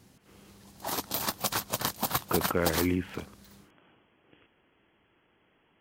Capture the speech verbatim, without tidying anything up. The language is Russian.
Какая Алиса?